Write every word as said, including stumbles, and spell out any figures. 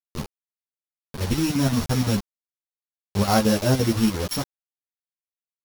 نبينا محمد وعلى آله وصحبه